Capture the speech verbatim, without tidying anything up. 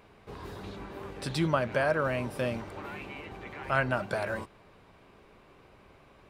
to do my batarang thing. Or not batarang.